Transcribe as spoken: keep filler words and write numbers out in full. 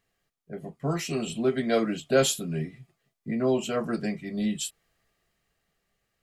If a person is living out his destiny, he knows everything he needs